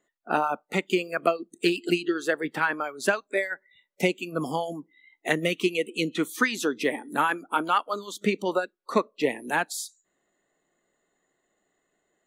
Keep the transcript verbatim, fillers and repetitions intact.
uh, picking about eight liters every time I was out there, taking them home, and making it into freezer jam. Now, I'm, I'm not one of those people that cook jam. That's